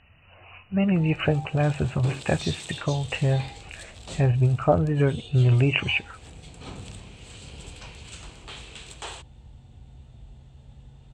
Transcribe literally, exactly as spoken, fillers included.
Many different classes of statistical tests have been considered in the literature.